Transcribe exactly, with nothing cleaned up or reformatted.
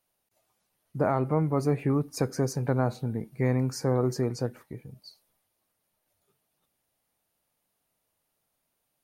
The album was a huge success internationally, gaining several sales certifications.